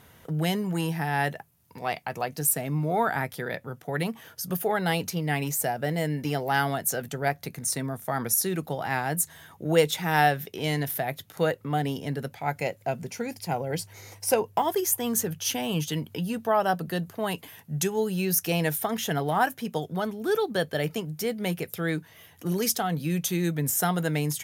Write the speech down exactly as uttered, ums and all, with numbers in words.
when we had, like I'd like to say, more accurate reporting, was before nineteen ninety-seven and the allowance of direct-to-consumer pharmaceutical ads, which have, in effect, put money into the pocket of the truth tellers. So all these things have changed, and you brought up a good point, dual-use gain of function. A lot of people, one little bit that I think did make it through, at least on YouTube and some of the mainstream